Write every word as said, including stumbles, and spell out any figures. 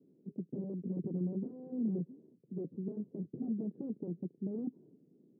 tu peux augmenter le modèle, tu dois pouvoir faire plein de choses. Effectivement,